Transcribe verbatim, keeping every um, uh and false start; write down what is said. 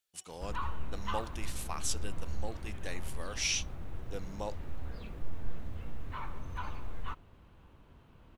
of God, the multifaceted, the multi-diverse, the mul